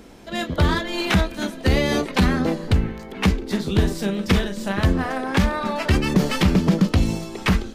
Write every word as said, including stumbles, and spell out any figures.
Everybody understands now. Just listen to the sound.